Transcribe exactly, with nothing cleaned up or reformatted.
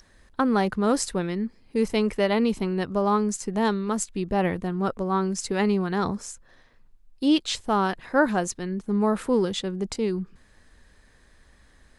Unlike most women, who think that anything that belongs to them must be better than what belongs to anyone else, each thought her husband the more foolish of the two.